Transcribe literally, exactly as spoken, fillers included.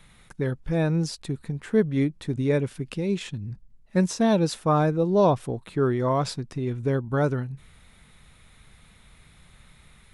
their pens to contribute to the edification and satisfy the lawful curiosity of their brethren.